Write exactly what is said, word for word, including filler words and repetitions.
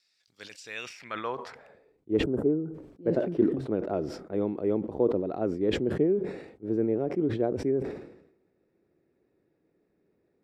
ולצייר שמלות יש מחיר? בטח, כאילו, זאת אומרת, אז. היום, היום פחות, אבל אז יש מחיר, וזה נראה כאילו שאת עשית...